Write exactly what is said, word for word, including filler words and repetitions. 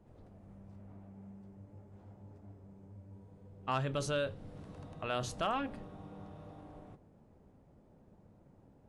A chyba, że... Ale aż tak?